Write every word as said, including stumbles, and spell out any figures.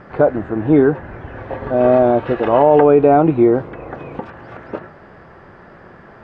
Cutting from here, uh, take it all the way down to here.